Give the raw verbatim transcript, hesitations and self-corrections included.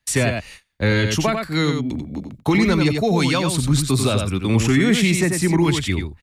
Чувак, колінам якого я особисто заздрю, тому що йому шістдесят сім років.